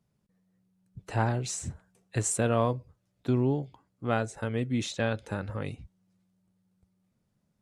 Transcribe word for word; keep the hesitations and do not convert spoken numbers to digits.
ترس، اضطراب، دروغ و از همه بیشتر تنهایی